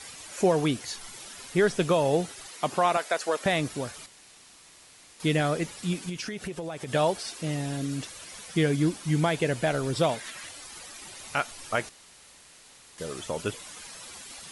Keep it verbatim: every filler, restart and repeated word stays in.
four weeks. Here's the goal, a product that's worth paying for. You know, it, you, you treat people like adults, and, you know, you, you might get a better result. I, I get a result. This